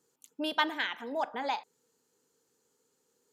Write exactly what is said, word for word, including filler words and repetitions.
มีปัญหาทั้งหมดนั่นแหละ